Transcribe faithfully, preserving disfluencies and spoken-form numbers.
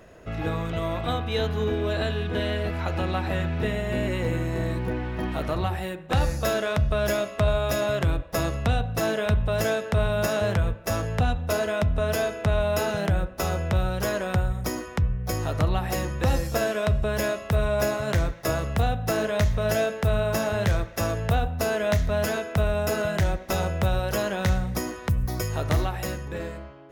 لونه أبيض وقلبك حضل أحبك حضل أحبك برا برا برا برا برا برا برا برا برا برا برا حضل أحبك برا برا برا برا برا برا برا برا برا برا حضل أحبك.